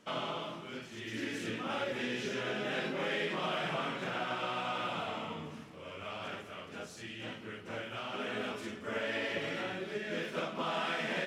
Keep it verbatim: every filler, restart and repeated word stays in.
The tears in my vision and weigh my heart down, but I found a secret when I knelt to pray.